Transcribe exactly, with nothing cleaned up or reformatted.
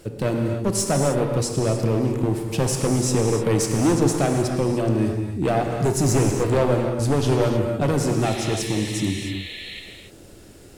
ten podstawowy postulat rolników przez Komisję Europejską nie zostanie spełniony. Ja decyzję podjąłem, złożyłem rezygnację z funkcji.